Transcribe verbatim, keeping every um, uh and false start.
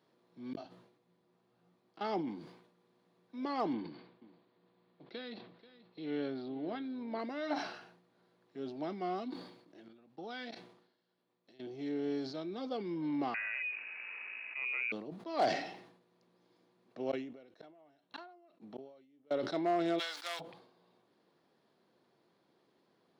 m, um, mum. Okay? Here's one mama, here's one mom and a little boy, and here is another mom, little boy. Boy, you better come on here. I don't want. Boy, you better come on here. Let's go.